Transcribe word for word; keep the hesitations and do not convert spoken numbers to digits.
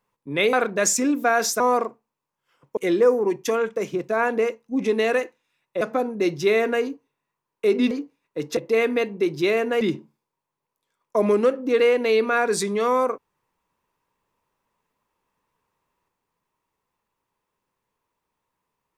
Neymar da Silva Sancho e lewru colta hitande ujunere e capanɗe jeenayi e ɗiɗi e temedde jeenayi. Omo noddire Neymar Junior